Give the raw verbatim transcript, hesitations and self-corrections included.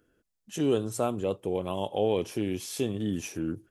巨人山比较多，然后偶尔去信义区，